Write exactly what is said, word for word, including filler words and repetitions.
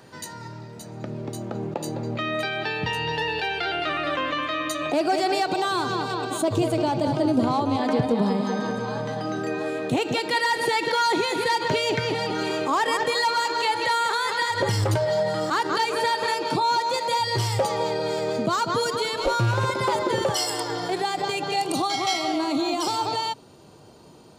एगो जनी अपना सखी से कहते तनी भाव में आ जे तू भाई के केकरा से कोही सखी और दिलवा के दहरत आ कैसन खोज देल बाबूजी मारत रात के घोरे नहीं आवे।